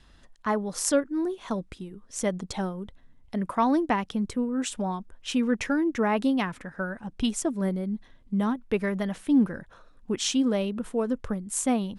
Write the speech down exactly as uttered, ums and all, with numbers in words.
"I will certainly help you," said the toad, and crawling back into her swamp, she returned dragging after her a piece of linen not bigger than a finger, which she laid before the prince, saying,